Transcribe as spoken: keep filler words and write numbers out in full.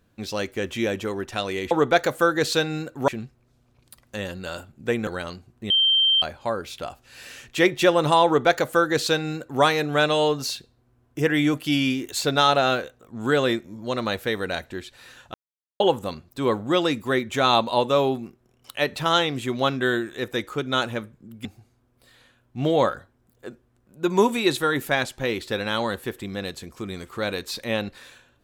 Things like uh, G I. Joe Retaliation. Rebecca Ferguson, and uh, they know around, you know, by horror stuff. Jake Gyllenhaal, Rebecca Ferguson, Ryan Reynolds, Hiroyuki Sanada, really one of my favorite actors. Uh, all of them do a really great job, although at times you wonder if they could not have more. The movie is very fast-paced at an hour and fifty minutes, including the credits, and